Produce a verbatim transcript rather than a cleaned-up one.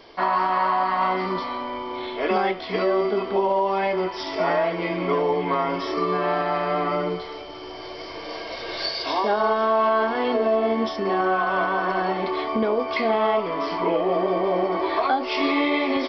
And, and I killed the boy that sang in no man's land. Silent night, no cannons roar, a king is